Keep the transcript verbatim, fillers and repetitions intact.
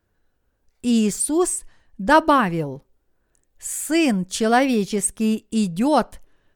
Иисус добавил: «Сын человеческий идет